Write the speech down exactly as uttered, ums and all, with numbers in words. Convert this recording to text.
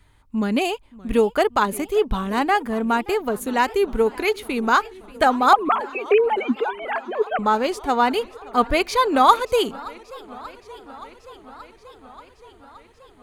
મને બ્રોકર પાસેથી ભાડાના ઘર માટે વસૂલાતી બ્રોકરેજ ફીમાં તમામ માર્કેટિંગ સમાવેશ થવાની અપેક્ષા નહોતી.